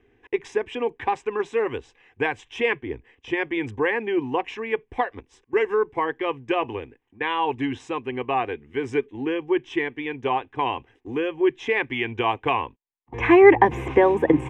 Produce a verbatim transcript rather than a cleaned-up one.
Exceptional customer service. That's Champion. Champion's brand new luxury apartments. River Park of Dublin. Now do something about it. Visit live with champion dot com. live with champion dot com. Tired of spills and